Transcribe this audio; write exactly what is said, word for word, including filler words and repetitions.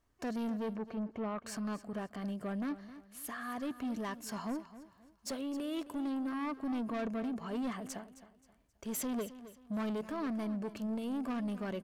त railway booking क्लर्कसँग कुराकानी गर्न साह्रै पिर लाग्छ हौ। जहिले कुनै न कुनै गडबडी भइहाल्छ। त्यसैले मैले त अनलाइन बुकिङ नै गर्ने गरेको।